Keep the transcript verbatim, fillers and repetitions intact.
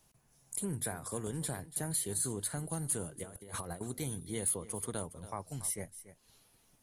听展和轮展将协助参观者了解好莱坞电影业所做出的文化贡献。